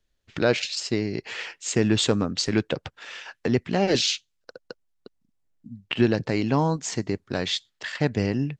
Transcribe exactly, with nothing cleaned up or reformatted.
Plage, c'est, c'est le summum, c'est le top. Les plages de la Thaïlande, c'est des plages très belles,